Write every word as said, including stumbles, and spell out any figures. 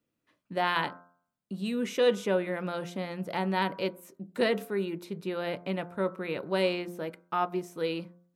that you should show your emotions and that it's good for you to do it in appropriate ways. Like, obviously,